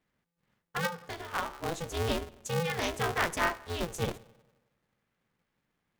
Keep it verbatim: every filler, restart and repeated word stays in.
Hello， 大家好，我是精灵，今天来教大家业界。